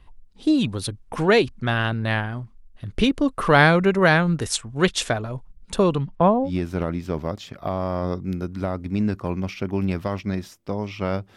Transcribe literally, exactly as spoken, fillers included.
He was a great man now, and people crowded around this rich fellow, told him all. Je zrealizować, a dla gminy Kolno szczególnie ważne jest to, że